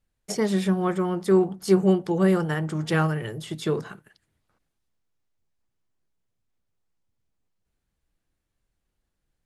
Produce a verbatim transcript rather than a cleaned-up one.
现实生活中就几乎不会有男主这样的人去救他们。